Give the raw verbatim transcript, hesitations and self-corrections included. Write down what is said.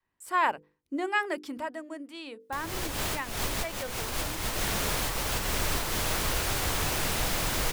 सार, नों आंनो खिन्थादोंमोन दि बा मिनिट सिगां बे जायगायाव सौहैगोन होन्ना।